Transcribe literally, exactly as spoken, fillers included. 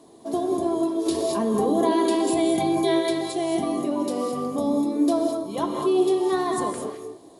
Allora disegna il cerchio del mondo, gli occhi, il naso,